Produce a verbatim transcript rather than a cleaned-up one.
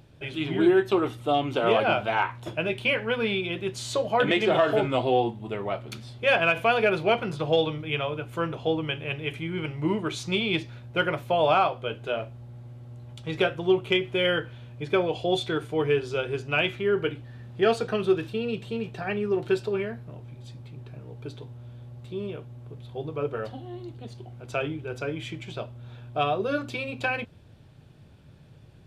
These, these weird, weird sort of thumbs that are yeah. like that. And they can't really... It, it's so hard it to makes it hard for them to hold their weapons. Yeah, and I finally got his weapons to hold him, you know, for him to hold him, and, and if you even move or sneeze, they're going to fall out. But uh, he's got the little cape there. He's got a little holster for his uh, his knife here, but he, he also comes with a teeny, teeny, tiny little pistol here. I don't know if you can see teeny, tiny little pistol. Teeny, oh, oops, hold it by the barrel. Tiny pistol. That's how you, that's how you shoot yourself. A uh, little teeny, tiny...